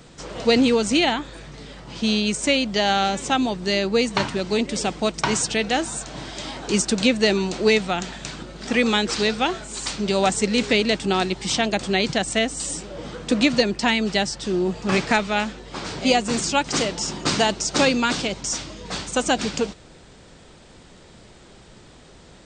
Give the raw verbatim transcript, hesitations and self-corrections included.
When he was here, he said uh, some of the ways that we are going to support these traders is to give them waiver, three months waiver, ndio wasilipe ile tunawalipishanga tunaita cess, to give them time just to recover. He has instructed that toy market sasa to